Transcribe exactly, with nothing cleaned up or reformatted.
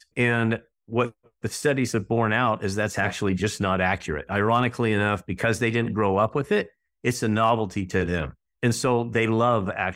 And what the studies have borne out is that's actually just not accurate. Ironically enough, because they didn't grow up with it, it's a novelty to them. And so they love actually